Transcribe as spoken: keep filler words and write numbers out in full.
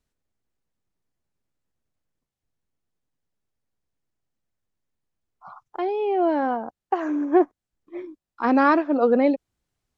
ايوه. انا عارفه الاغنيه اللي